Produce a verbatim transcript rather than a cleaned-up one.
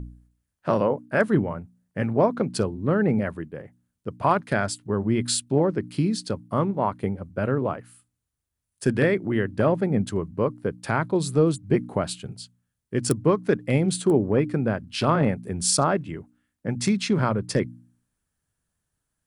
Hello, everyone, and welcome to Learning Every Day, the podcast where we explore the keys to unlocking a better life. Today, we are delving into a book that tackles those big questions. It's a book that aims to awaken that giant inside you and teach you how to take